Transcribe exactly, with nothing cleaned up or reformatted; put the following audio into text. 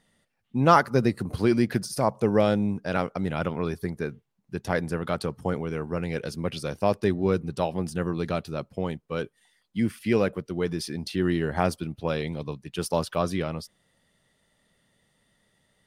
Not that they completely could stop the run. And I, I mean, I don't really think that the Titans ever got to a point where they're running it as much as I thought they would. And the Dolphins never really got to that point. But you feel like with the way this interior has been playing, although they just lost Gazianos,